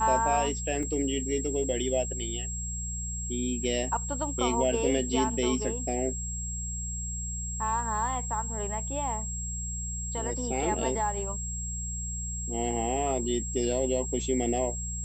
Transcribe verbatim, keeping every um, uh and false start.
था, इस टाइम तुम जीत गई तो कोई बड़ी बात नहीं है। ठीक है, अब तो तुम एक बार तो मैं जीत दे ही सकता हूँ। हाँ हाँ, एहसान थोड़ी ना किया है। चलो ठीक है, मैं जा रही हूँ। हाँ हाँ, जीत के जाओ, जाओ खुशी मनाओ।